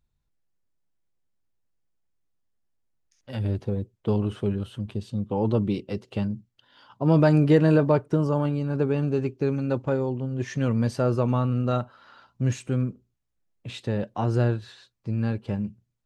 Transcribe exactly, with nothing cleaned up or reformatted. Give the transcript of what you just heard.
Evet, evet, doğru söylüyorsun kesinlikle. O da bir etken. Ama ben genele baktığın zaman yine de benim dediklerimin de pay olduğunu düşünüyorum. Mesela zamanında Müslüm işte Azer dinlerken